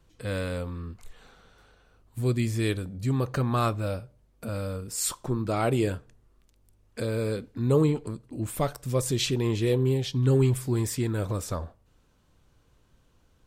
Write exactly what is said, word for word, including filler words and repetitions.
um, vou dizer, de uma camada uh, secundária, uh, não, o facto de vocês serem gêmeas não influencia na relação.